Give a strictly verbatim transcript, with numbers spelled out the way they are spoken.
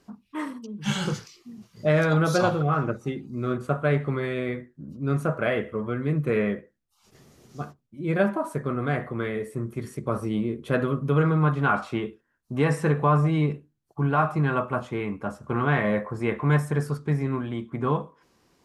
È Non una bella so. domanda, sì, non saprei come, non saprei, probabilmente, ma in realtà secondo me è come sentirsi quasi, cioè dov- dovremmo immaginarci di essere quasi cullati nella placenta, secondo me è così, è come essere sospesi in un liquido